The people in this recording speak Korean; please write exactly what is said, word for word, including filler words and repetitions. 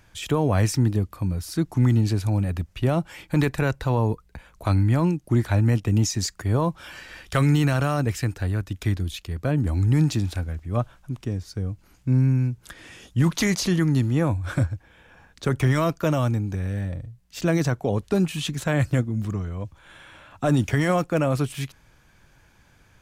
시로 와이즈미디어 커머스, 국민인쇄 성원 에드피아, 현대테라타워 광명, 구리 갈멜 데니스 스퀘어, 경리나라 넥센타이어, 디케이 도시개발, 명륜진사갈비와 함께했어요. 음, 육칠칠육 님이요. 저 경영학과 나왔는데 신랑이 자꾸 어떤 주식 사야 하냐고 물어요. 아니 경영학과 나와서 주식